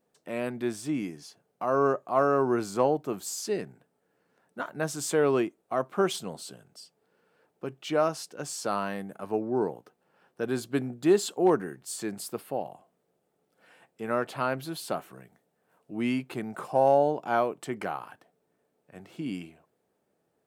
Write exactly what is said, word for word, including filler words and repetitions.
and disease are, are a result of sin, not necessarily our personal sins, but just a sign of a world that has been disordered since the fall. In our times of suffering, we can call out to God, and He